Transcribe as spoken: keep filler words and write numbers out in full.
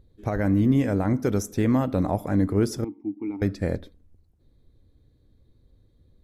Paganini erlangte das Thema dann auch eine größere Popularität.